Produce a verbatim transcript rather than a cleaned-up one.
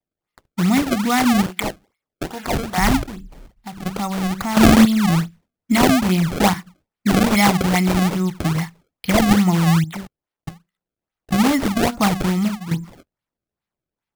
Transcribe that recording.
Mwezi gwanyika okugamba nti ako kawero kamulimba nange nkwa mbeera nkula ne nzuukula era gumma wemujju. Omwezi gwakwata omuddo